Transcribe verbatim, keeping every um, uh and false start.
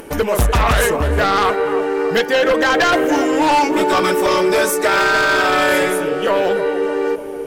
They must hide, yeah. Mettez le garde à vous. We coming from the skies. Yo.